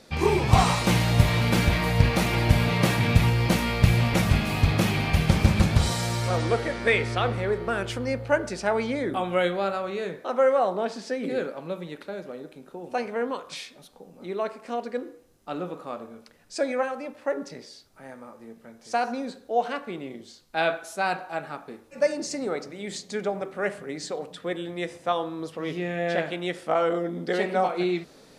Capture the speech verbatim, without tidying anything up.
Look at this. I'm here with Madge from The Apprentice. How are you? I'm very well. How are you? I'm very well. Nice to see you. Good. I'm loving your clothes, man. You're looking cool. Thank you very much. That's cool, man. You like a cardigan? I love a cardigan. So you're out of The Apprentice? I am out of The Apprentice. Sad news or happy news? Uh, sad and happy. They insinuated that you stood on the periphery, sort of twiddling your thumbs, probably yeah. checking your phone, doing nothing.